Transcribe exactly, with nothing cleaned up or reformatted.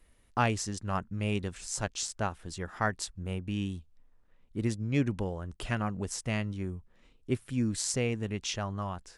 Ice is not made of such stuff as your hearts may be. It is mutable and cannot withstand you, if you say that it shall not.